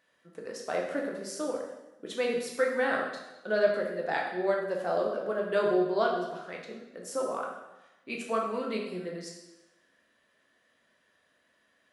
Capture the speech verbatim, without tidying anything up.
for this by a prick of his sword, which made him spring round. Another prick in the back warned the fellow that one of noble blood was behind him, and so on, each one wounding him in his